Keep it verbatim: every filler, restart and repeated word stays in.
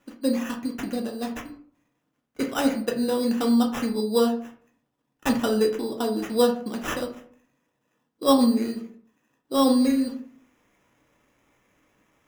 have been happy together, Letty. If I had but known how much you were worth, and how little I was worth myself. Oh me, oh me.